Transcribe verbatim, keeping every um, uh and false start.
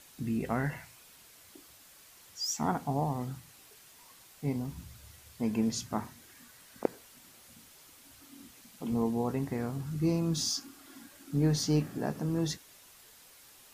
B R. Sana all. Ayun, no? May games pa. Pag naboboring kayo, games, music, lahat ng music.